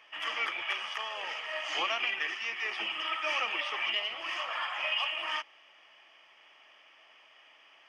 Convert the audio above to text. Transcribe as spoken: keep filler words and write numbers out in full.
을 보면서 원하는 랠리에 대해서 설명을 하고 있었거든요. 네.